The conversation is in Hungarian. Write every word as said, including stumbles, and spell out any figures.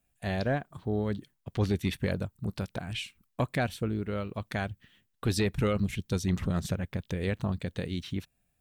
erre, hogy a pozitív példa mutatás. Akár felülről, akár középről, most itt az influencereket értem, amiket te így hív.